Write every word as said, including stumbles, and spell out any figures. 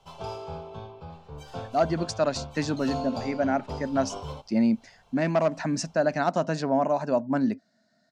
الاوديو بوكس ترى تجربه جدا رهيبه. انا عارف كثير ناس يعني ما هي مره متحمستها، لكن عطها تجربه مره واحده واضمن لك